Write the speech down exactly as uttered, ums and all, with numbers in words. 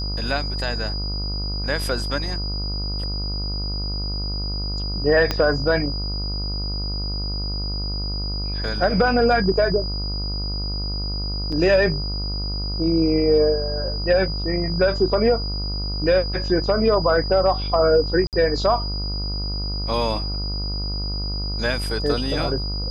اللاعب بتاعي ده لعب في اسبانيا. لعب في اسبانيا. حلو. هل بقى انا اللاعب بتاعي ده لعب في لعب في لعب في ايطاليا؟ لعب في ايطاليا وبعد كده راح فريق تاني، صح؟ اه لعب في قشطة، ايطاليا. عرفت.